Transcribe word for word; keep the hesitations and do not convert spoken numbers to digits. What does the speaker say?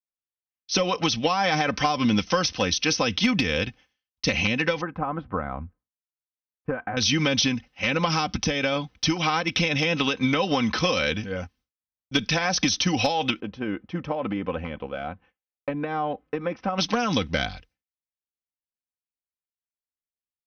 So it was why I had a problem in the first place, just like you did, to hand it over to Thomas Brown. To, as you mentioned, hand him a hot potato. Too hot, he can't handle it. No one could. Yeah. The task is too, haul to, to, too tall to be able to handle that. And now it makes Thomas Brown look bad.